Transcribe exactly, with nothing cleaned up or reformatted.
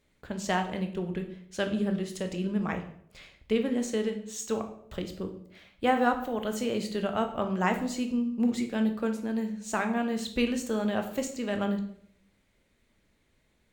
koncertanekdote, som I har lyst til at dele med mig. Det vil jeg sætte stor pris på. Jeg vil opfordre til, at I støtter op om livemusikken, musikerne, kunstnerne, sangerne, spillestederne og festivalerne.